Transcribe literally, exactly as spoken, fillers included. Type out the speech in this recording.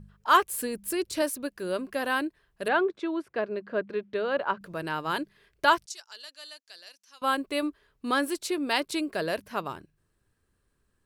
اَتھ سۭتۍ سۭتۍ چھَس بہٕ کٲم کران رنٛگ چوٗز کرنہٕ خٲطرٕ ٹٲر اکھ بناوان تَتھ چھِ الگ الگ کلر تھاوان تِم منٛزٕ چھِ میچنٛگ کلر تھاوان۔